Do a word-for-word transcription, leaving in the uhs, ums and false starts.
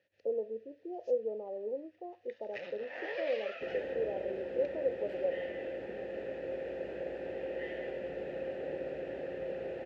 El edificio es de nave única y característico de la arquitectura religiosa de Podgorica.